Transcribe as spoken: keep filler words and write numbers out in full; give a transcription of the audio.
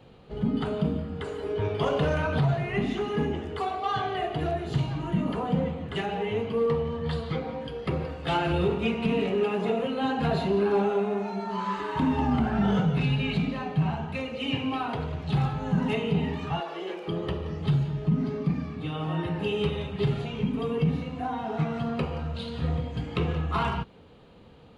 নজর লাগাস না তিরিশ টাকা কেজি মাছ ছাপুতেই খাবে জল দিয়ে বেশি করিস না।